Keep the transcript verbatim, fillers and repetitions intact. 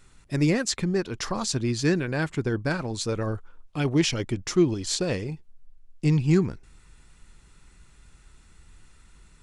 And the ants commit atrocities in and after their battles that are, I wish I could truly say, inhuman.